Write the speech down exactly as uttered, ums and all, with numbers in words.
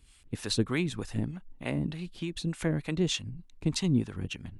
If this agrees with him, and he keeps in fair condition, continue the regimen.